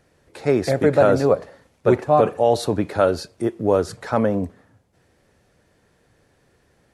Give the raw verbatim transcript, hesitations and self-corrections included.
case. Everybody because, knew it. But, we taught but it. also because it was coming